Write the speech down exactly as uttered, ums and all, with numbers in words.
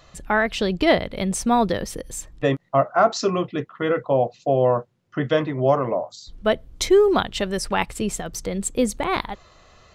are actually good in small doses. They are absolutely critical for preventing water loss. But too much of this waxy substance is bad.